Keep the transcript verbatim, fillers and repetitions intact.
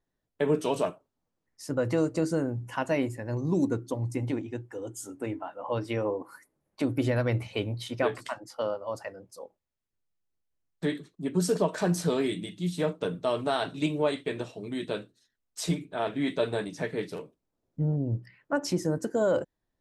哎，不是左转。是的，就就是他在好像路的中间就有一个格子，对吧？然后就就必须在那边停，去要对看车，然后才能走。对，你不是说看车而已，你必须要等到那另外一边的红绿灯青啊、绿灯了，你才可以走。嗯，那其实呢，这个